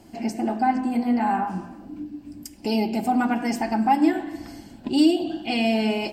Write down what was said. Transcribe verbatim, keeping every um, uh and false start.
que este local tiene la que, que forma parte de esta campaña y eh,